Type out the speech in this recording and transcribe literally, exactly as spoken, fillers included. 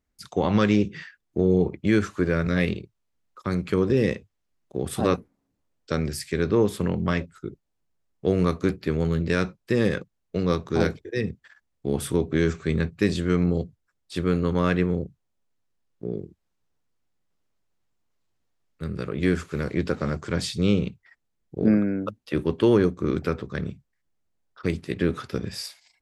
こう、あまり、こう、裕福ではない環境で、こう、はい。育ったんですけれど、そのマイク、音楽っていうものに出会って、音楽はい。だけで、こう、すごく裕福になって、自分も、自分の周りも、こう、なんだろう、裕福な、豊かな暮らしに、こう、なったっうん。ていうことをよく歌とかに書いてる方です。